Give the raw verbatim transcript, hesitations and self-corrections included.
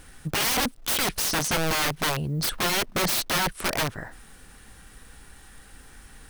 Bad chicks is in my veins, where it will start forever.